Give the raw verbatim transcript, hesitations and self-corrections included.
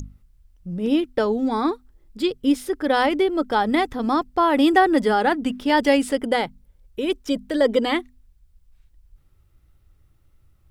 में टऊ आं जे इस कराए दे मकानै थमां प्हाड़ें दा नजारा दिक्खेआ जाई सकदा ऐ। एह् चित्त लग्गना ऐ!